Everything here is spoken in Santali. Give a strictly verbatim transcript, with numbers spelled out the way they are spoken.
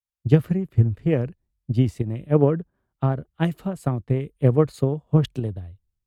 ᱡᱟᱯᱷᱨᱤ ᱯᱷᱤᱞᱢᱯᱷᱮᱭᱟᱨ, ᱡᱤ ᱥᱤᱱᱮ ᱮᱣᱟᱨᱰ ᱟᱨ ᱟᱭᱯᱷᱟ ᱥᱟᱣᱛᱮ ᱮᱣᱟᱨᱰ ᱥᱳ ᱦᱳᱥᱴ ᱞᱮᱫᱟᱭ ᱾